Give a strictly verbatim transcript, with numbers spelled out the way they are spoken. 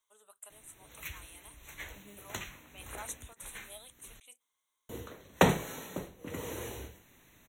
برضو بتكلم في نقطة معينة، اللي هو ما ينفعش تحط في دماغك فكرة